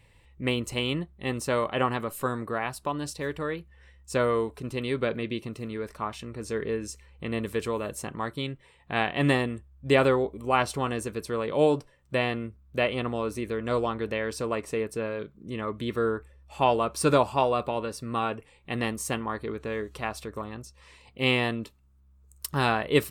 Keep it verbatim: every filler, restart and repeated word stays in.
maintain. And so I don't have a firm grasp on this territory. So continue, but maybe continue with caution because there is an individual that's scent marking. Uh, and then the other last one is if it's really old, then that animal is either no longer there. So like say it's a, you know, beaver haul up. So they'll haul up all this mud and then scent mark it with their castor glands. And uh, if